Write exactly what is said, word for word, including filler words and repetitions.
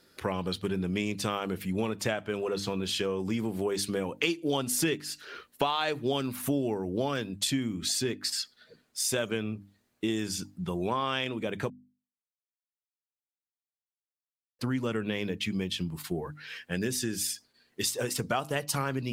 Promise. But in the meantime, if you want to tap in with us on the show, leave a voicemail, eight one six, five one four, one two six seven is the line. We got a couple three-letter name that you mentioned before. And this is, it's, it's about that time in the